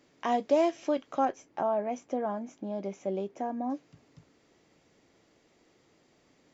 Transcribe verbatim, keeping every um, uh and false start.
Are there food courts or restaurants near the Seletar Mall?